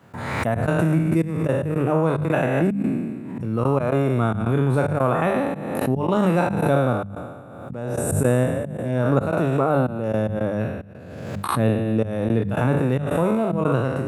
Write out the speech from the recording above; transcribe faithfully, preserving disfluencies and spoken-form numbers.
يعني خدت الجي بي اف الترم الاول كده عادي اللي هو ايه من غير مذاكره ولا حاجه، والله نجحت كمان، بس ما دخلتش بقى الامتحانات اللي هي فاينل ولا دخلت